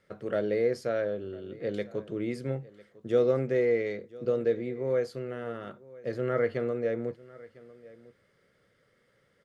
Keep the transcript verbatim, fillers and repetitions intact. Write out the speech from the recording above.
naturaleza, el, el ecoturismo. Yo donde, donde vivo es una, es una región donde hay mucho